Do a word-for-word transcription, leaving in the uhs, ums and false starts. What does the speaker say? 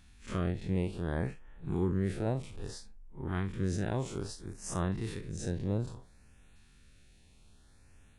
Trying more reflectors, rank as outbursts with scientific and sentimental.